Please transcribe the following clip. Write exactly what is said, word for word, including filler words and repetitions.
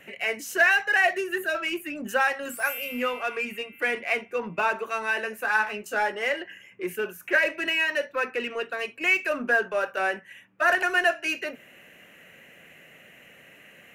And syempre, this is Amazing Janus, ang inyong amazing friend. And kung bago ka nga lang sa aking channel, i-subscribe mo na yan at huwag kalimutang i-click ang bell button para naman updated